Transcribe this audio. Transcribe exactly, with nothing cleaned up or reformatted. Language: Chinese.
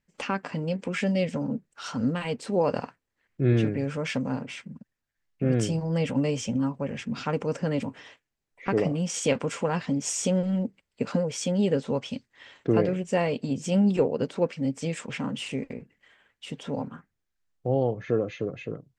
它肯定不是那种很卖座的，就比嗯如说什么什么，比如金嗯，庸那种类型啊，或者什么哈利波特那种，他肯是的，定写不出来很新、很有新意的作品，他都对，是在已经有的作品的基础上去去做嘛。哦，是的，是的，是的，